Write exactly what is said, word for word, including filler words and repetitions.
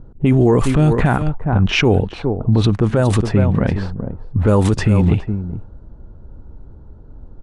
He wore a fur cap and shorts and was of the Velveteen race, Velveteeni.